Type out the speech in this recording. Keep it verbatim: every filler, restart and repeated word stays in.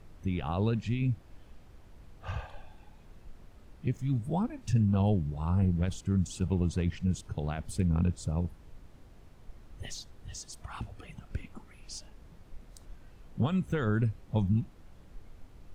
theology. If you wanted to know why Western civilization is collapsing on itself, this, this is probably the big reason. One third of